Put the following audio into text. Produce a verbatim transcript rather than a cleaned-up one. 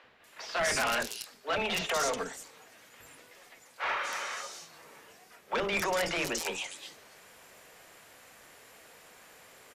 Sorry about that. Let me just start over. Will you go on a date with me?